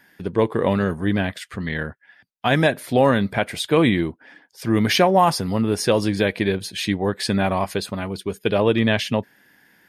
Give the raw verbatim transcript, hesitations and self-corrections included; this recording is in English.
the broker owner of Remax Premier. I met Florin Patrascoiu through Michelle Lawson, one of the sales executives. She works in that office when I was with Fidelity National.